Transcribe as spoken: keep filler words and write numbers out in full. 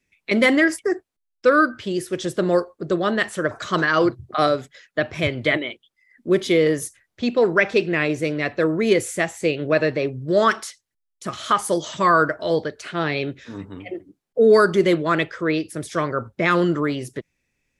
And then there's the third piece, which is the more, the one that sort of come out of the pandemic, which is people recognizing that they're reassessing whether they want to hustle hard all the time, mm-hmm. and, or do they want to create some stronger boundaries